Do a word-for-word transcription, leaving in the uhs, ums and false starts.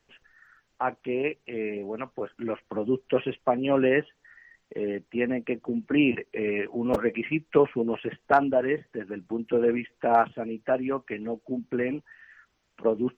a que, eh, bueno, pues los productos españoles eh, tienen que cumplir eh, unos requisitos, unos estándares desde el punto de vista sanitario que no cumplen productos